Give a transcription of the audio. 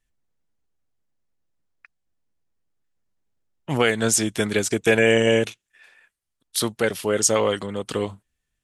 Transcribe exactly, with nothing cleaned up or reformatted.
Bueno, sí, tendrías que tener super fuerza o algún otro